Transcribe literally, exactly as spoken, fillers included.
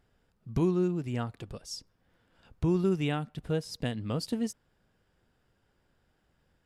Bulu the Octopus. Bulu the Octopus spent most of his